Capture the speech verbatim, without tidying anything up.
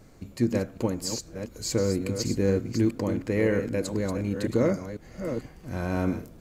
to that point. So you can see the blue point there, that's where I need to go. Um,